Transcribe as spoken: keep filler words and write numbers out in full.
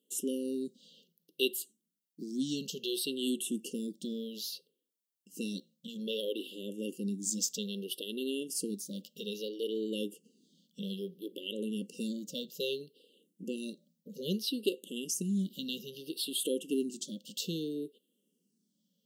slow. It's reintroducing you to characters that you may already have, like, an existing understanding of, so it's, like, it is a little, like, you know, you're, you're battling uphill type thing, but once you get past that, and I think you get you start to get into chapter two,